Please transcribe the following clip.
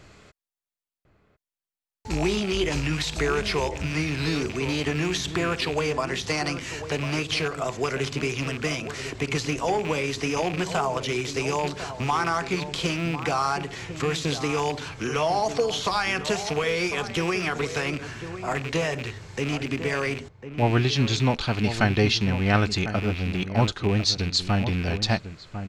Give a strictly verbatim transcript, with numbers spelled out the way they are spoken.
We need a new spiritual, we need a new spiritual way of understanding the nature of what it is to be a human being. Because the old ways, the old mythologies, the old monarchy, king, God, versus the old lawful scientist way of doing everything are dead. They need to be buried. While religion does not have any foundation in reality other than the odd coincidence found in their text,